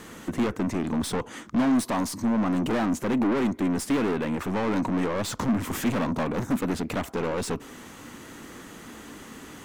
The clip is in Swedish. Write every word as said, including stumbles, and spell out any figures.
en tillgång, så någonstans når man en gräns där det går inte att investera i det längre, för vad den kommer göra så kommer du få fel antagligen för det är så kraftig rörelse.